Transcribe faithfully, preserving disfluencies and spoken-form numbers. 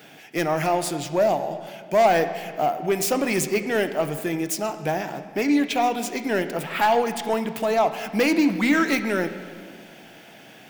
in our house as well. But uh, when somebody is ignorant of a thing, it's not bad. Maybe your child is ignorant of how it's going to play out. Maybe we're ignorant